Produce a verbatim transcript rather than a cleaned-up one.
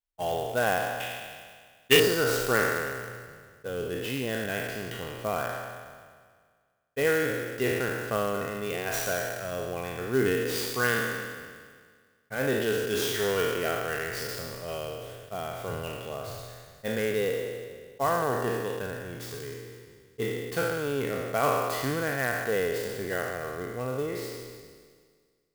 all of that. This is a sprint, so the G M nineteen twenty-five. Very different phone in the aspect of wanting to root it. Sprint kind of just destroyed the operating system of uh, from OnePlus and made it far more difficult than it needs to be. It took me about two and a half days to figure out how to root one of these.